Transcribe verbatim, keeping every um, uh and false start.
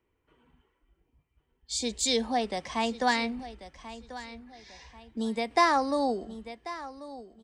是智慧的开端。你的道路，你的道路。